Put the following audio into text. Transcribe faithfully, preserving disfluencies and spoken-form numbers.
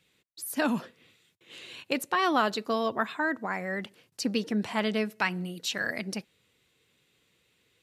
So it's biological. We're hardwired to be competitive by nature and to